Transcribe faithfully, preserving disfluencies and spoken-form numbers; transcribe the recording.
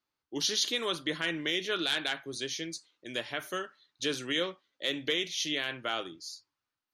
Ushishkin was behind major land acquisitions in the Hefer, Jezreel, and Beit Shean valleys.